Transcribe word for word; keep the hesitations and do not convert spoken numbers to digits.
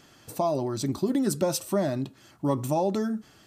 followers, including his best friend, Rogdvalder,